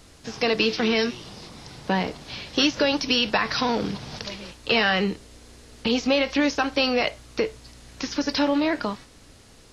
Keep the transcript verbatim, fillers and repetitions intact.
is going to be for him, but he's going to be back home, and he's made it through something that, that this was a total miracle.